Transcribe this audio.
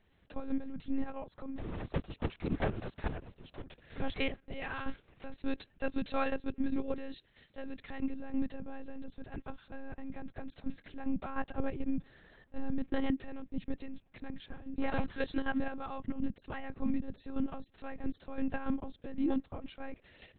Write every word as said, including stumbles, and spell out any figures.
tolle Melodien herauskommen, wenn man das richtig gut spielen kann. Das kann er richtig gut. Verstehe. Ja, das wird, das wird toll, das wird melodisch, da wird kein Gesang mit dabei sein, das wird einfach äh, ein ganz, ganz tolles Klangbad, aber eben äh, mit einer Handpan und nicht mit den Klangschalen. Ja, inzwischen haben wir aber auch noch eine Zweierkombination aus zwei ganz tollen Damen aus Berlin und Braunschweig,